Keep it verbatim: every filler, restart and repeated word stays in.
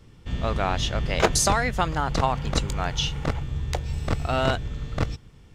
Oh gosh, okay. I'm sorry if I'm not talking too much. Uh...